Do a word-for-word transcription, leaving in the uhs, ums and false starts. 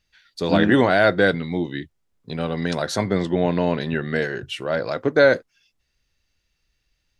So like, mm-hmm. if you're gonna add that in the movie, you know what I mean? Like something's going on in your marriage, right? Like put that